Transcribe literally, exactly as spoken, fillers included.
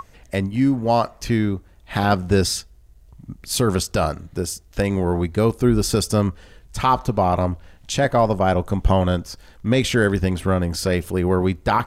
and you want to have this service done, this thing where we go through the system top to bottom, check all the vital components, make sure everything's running safely, where we document